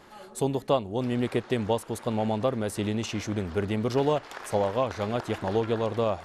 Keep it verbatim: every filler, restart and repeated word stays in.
Сондықтан он мемлекеттен бас қосқан мамандар мәселені шешудің бірден бір жолы салаға жаңа технологияларды